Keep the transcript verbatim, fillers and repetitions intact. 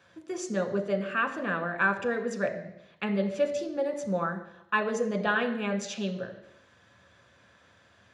This note within half an hour after it was written, and in fifteen minutes more, I was in the dying man's chamber.